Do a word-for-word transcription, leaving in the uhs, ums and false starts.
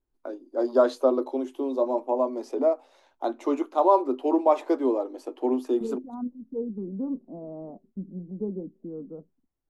Yani yaşlarla konuştuğun zaman falan mesela hani çocuk tamam da torun başka diyorlar mesela. Torun sevgisi. Geçen bir şey duydum. E, dizide geçiyordu.